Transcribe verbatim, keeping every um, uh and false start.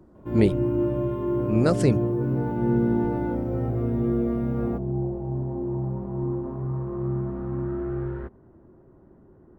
Me. Nothing.